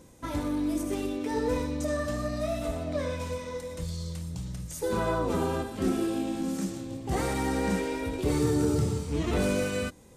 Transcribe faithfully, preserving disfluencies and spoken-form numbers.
I only speak a little English. Slower, please. Thank you.